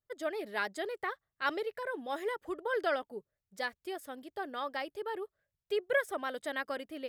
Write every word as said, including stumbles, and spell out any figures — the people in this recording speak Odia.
ଜଣେ ରାଜନେତା ଆମେରିକାର ମହିଳା ଫୁଟବଲ ଦଳକୁ ଜାତୀୟ ସଙ୍ଗୀତ ନ ଗାଇଥିବାରୁ ତୀବ୍ର ସମାଲୋଚନା କରିଥିଲେ।